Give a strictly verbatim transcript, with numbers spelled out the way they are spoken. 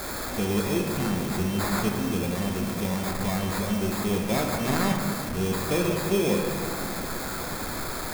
So there is time in Mississippi that a lot of John flies understood. But now, the thirty-fourth